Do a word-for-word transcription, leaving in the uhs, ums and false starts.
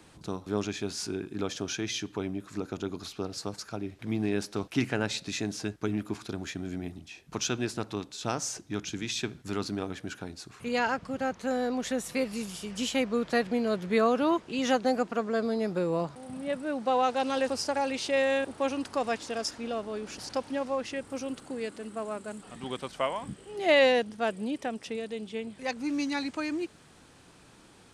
To wiąże się z ilością sześciu pojemników dla każdego gospodarstwa. W skali gminy jest to kilkanaście tysięcy pojemników, które musimy wymienić. Potrzebny jest na to czas i oczywiście wyrozumiałość mieszkańców. Ja akurat muszę stwierdzić, dzisiaj był termin odbioru i żadnego problemu nie było. U mnie był bałagan, ale postarali się uporządkować teraz chwilowo. Już stopniowo się porządkuje ten bałagan. A długo to trwało? Nie, dwa dni tam czy jeden dzień. Jak wymieniali pojemniki?